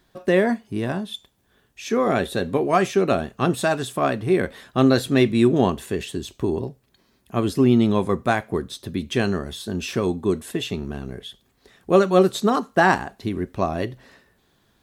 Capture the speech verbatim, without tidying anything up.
up there?" he asked. "Sure," I said, "but why should I? I'm satisfied here, unless maybe you want to fish this pool." I was leaning over backwards to be generous and show good fishing manners. Well, it, well, it's not that," he replied.